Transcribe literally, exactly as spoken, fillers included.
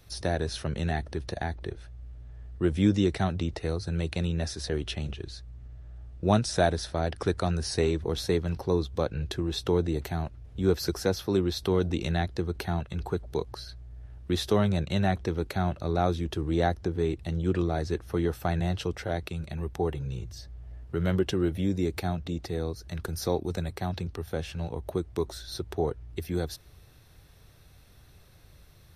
status from inactive to active. Review the account details and make any necessary changes. Once satisfied, click on the Save or Save and Close button to restore the account. You have successfully restored the inactive account in QuickBooks. Restoring an inactive account allows you to reactivate and utilize it for your financial tracking and reporting needs. Remember to review the account details and consult with an accounting professional or QuickBooks support if you have